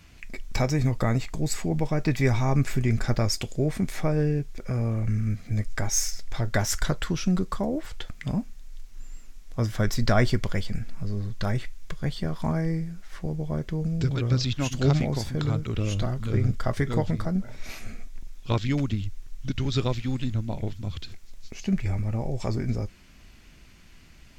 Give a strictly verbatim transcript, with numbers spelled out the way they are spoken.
tatsächlich noch gar nicht groß vorbereitet. Wir haben für den Katastrophenfall ähm, eine Gas, paar Gaskartuschen gekauft. Ja? Also falls die Deiche brechen. Also Deichbrecherei, Vorbereitung. Damit man sich noch einen Kaffee kochen kann. Oder Starkregen, Kaffee kochen kann. Ravioli. Eine Dose Ravioli nochmal aufmacht. Stimmt, die haben wir da auch. Also in